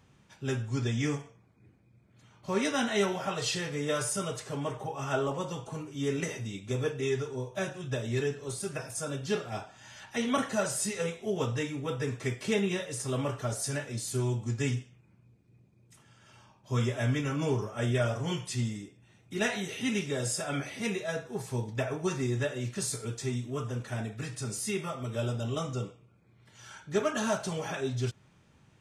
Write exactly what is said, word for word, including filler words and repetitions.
la gudayo hooyadan ayaa waxa la sheegayaa sanadka markuu ahaa labada kun iyo lixdii gabadheeda oo aad u daayareed oo saddex sano jir ah ay markaasi ay u waday wadanka Kenya isla markaasina ay soo guday hooyo Amina Nuur ayaa runtii ilaa ay xiligaas ama xili aad u fog dacwadeeda ay ka socotay wadankan Britain siiba magaalada London gabadha haatan waxa ay jirtay